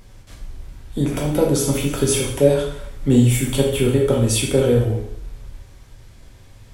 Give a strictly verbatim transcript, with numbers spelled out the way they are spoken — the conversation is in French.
Il tenta de s'infiltrer sur Terre, mais y fut capturé par les super-héros.